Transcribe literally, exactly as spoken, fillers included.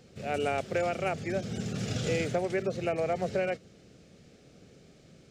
a la prueba rápida. Eh, estamos viendo si la logramos traer aquí.